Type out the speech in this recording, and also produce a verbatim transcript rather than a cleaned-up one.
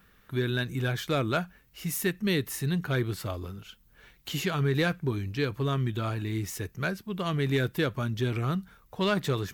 verilen ilaçlarla hissetme yetisinin kaybı sağlanır. Kişi ameliyat boyunca yapılan müdahaleyi hissetmez. Bu da ameliyatı yapan cerrahın kolay çalışması